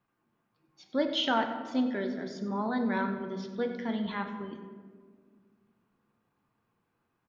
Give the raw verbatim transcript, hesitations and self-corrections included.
Split-shot sinkers are small and round with a split cutting half-weight.